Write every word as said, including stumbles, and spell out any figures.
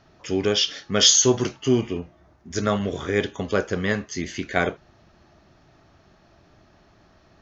alturas, mas sobretudo de não morrer completamente e ficar